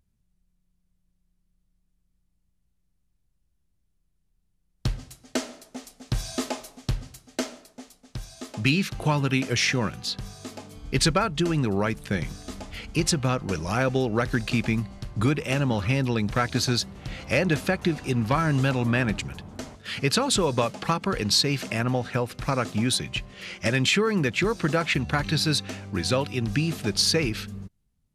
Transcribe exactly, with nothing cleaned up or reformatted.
Beef quality assurance. It's about doing the right thing. It's about reliable record keeping, good animal handling practices, and effective environmental management. It's also about proper and safe animal health product usage and ensuring that your production practices result in beef that's safe,